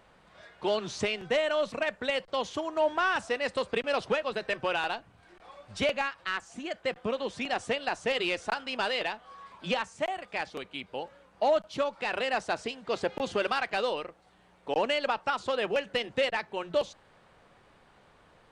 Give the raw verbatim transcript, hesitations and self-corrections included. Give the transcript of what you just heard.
con senderos repletos, uno más en estos primeros juegos de temporada. Llega a siete producidas en la serie Sandy Madera y acerca a su equipo. Ocho carreras a cinco se puso el marcador con el batazo de vuelta entera con dos